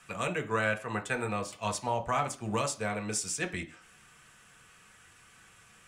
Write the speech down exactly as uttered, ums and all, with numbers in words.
an undergrad from attending a, a small private school, Russ, down in Mississippi.